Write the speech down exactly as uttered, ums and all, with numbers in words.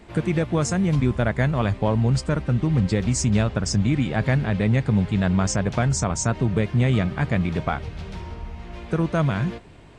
Ketidakpuasan yang diutarakan oleh Paul Munster tentu menjadi sinyal tersendiri akan adanya kemungkinan masa depan salah satu beknya yang akan didepak. Terutama,